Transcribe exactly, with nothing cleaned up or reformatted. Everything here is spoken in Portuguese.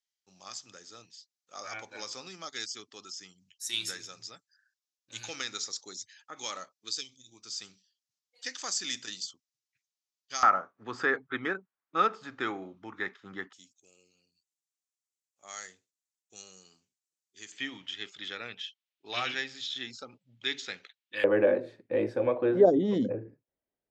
No máximo dez anos. A, ah, a população tá. não emagreceu toda assim sim, em dez sim. anos, né? E uhum. comendo essas coisas. Agora, você me pergunta assim, o que é que facilita isso? Cara, você, primeiro, antes de ter o Burger King aqui com, ai, com refil de refrigerante, lá uhum. já existia isso desde sempre. É verdade. É, isso é uma coisa... E aí,